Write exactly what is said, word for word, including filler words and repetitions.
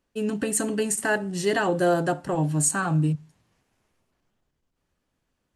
e não pensar no bem-estar geral da, da prova, sabe?